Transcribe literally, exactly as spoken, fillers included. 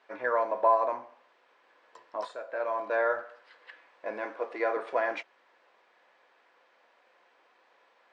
And here on the bottom, I'll set that on there, and then put the other flange